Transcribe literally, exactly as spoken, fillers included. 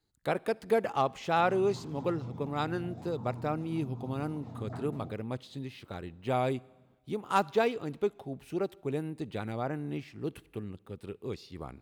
Cricket گڑھ آبشار ٲسۍ مغل حکمرانن تہٕ برطانوی حکمرانن خٲطرٕ مگرمچھ سٕنٛدِ شکارٕچ جاے، یِم اتھ جایہِ أنٛدۍ پٔکۍ خوٗبصوٗرت کُلٮ۪ن تہٕ جاناوارن نِش لُطُف تُلنہٕ خٲطرٕ ٲسۍ یِوان۔